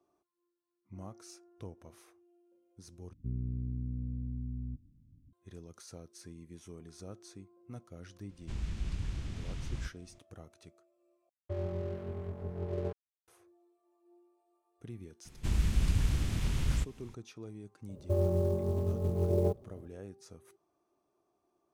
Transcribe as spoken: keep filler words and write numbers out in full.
Макс Топов. Сбор релаксации и визуализаций на каждый день. двадцать шесть практик. Приветствую. Что только человек не делает и куда только не отправляется в